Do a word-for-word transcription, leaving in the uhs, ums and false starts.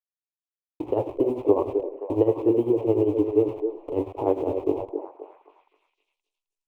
Justin Dog, Natalie Henry, and Parker.